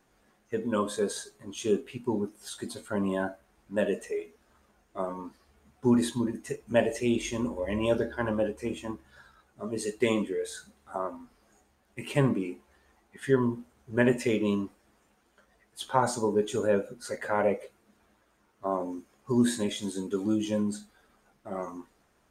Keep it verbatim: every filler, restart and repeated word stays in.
hypnosis, and should people with schizophrenia meditate? Um, Buddhist med- meditation or any other kind of meditation, um, is it dangerous? Um, it can be. If you're meditating, it's possible that you'll have psychotic um, hallucinations and delusions. Um,